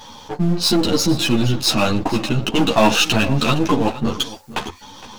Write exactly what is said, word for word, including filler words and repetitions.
sind als natürliche Zahlen kodiert und aufsteigend angeordnet.